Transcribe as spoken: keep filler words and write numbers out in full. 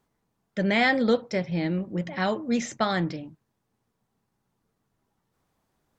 The man looked at him without responding.